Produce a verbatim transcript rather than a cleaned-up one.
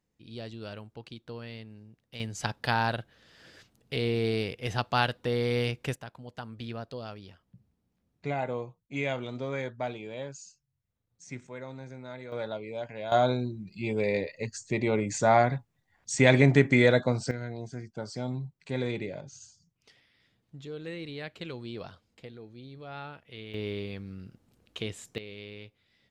y ayudar un poquito en, en sacar eh, esa parte que está como tan viva todavía. Claro, y hablando de validez, si fuera un escenario de la vida real y de exteriorizar, si alguien te pidiera consejo en esa situación, ¿qué le dirías? Yo le diría que lo viva, que lo viva, em, que esté